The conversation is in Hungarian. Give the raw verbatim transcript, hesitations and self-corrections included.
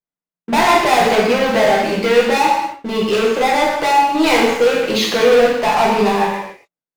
Beletelt egy jó darab időbe, míg észrevette, milyen szép is körülötte a világ.